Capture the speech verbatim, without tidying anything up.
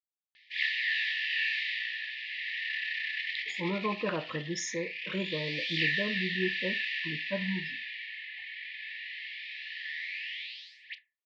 Son inventaire après décès révèle une belle bibliothèque mais pas de musique.